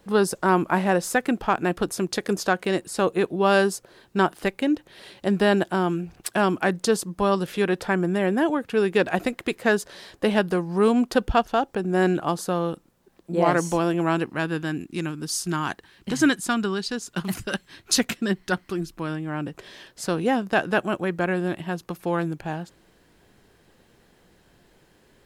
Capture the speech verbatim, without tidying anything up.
was um, I had a second pot and I put some chicken stock in it, so it was not thickened. And then um, um, I just boiled a few at a time in there, and that worked really good. I think because they had the room to puff up, and then also yes. water boiling around it rather than, you know, the snot. Doesn't it sound delicious of the chicken and dumplings boiling around it? So yeah, that that went way better than it has before in the past.